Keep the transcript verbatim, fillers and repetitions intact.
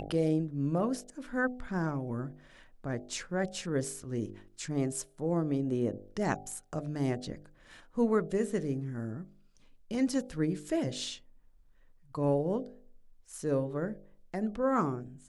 gained most of her power by treacherously transforming the adepts of magic who were visiting her into three fish, gold, silver, and bronze,